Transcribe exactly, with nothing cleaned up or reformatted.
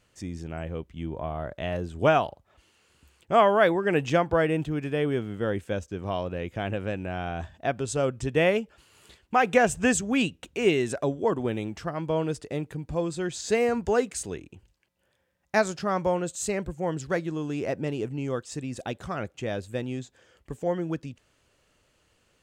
season. I hope you are as well. All right, we're going to jump right into it today. We have a very festive holiday kind of an uh, episode today. My guest this week is award-winning trombonist and composer Sam Blakeslee. As a trombonist, Sam performs regularly at many of New York City's iconic jazz venues, performing with the